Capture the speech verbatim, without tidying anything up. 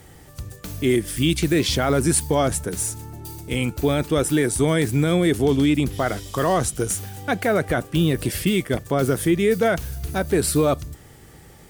Evite deixá-las expostas. Enquanto as lesões não evoluírem para crostas, aquela capinha que fica após a ferida, a pessoa